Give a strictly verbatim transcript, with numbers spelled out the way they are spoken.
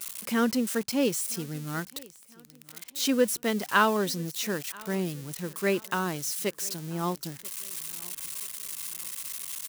Counting for tastes, he remarked. She would spend hours in the church praying with her great eyes fixed on the altar.